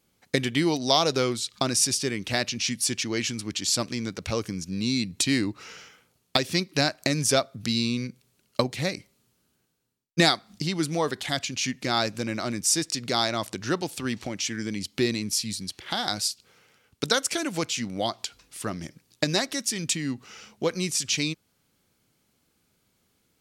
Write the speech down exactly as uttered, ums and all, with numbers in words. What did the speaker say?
And to do a lot of those unassisted and catch and shoot situations, which is something that the Pelicans need too, I think that ends up being okay. Now, he was more of a catch and shoot guy than an unassisted guy and off the dribble three-point shooter than he's been in seasons past, but that's kind of what you want from him. And that gets into what needs to change.